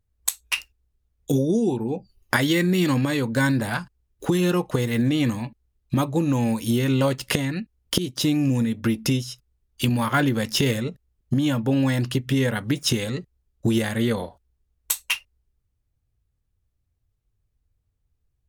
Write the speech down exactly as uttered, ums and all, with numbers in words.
Uhuru aye nino ma Uganda kwero kwede nino ma gunongo iye loc ken ki cing muni British i mwaka alip acel mia abongwen ki pyera abicel wi aryo.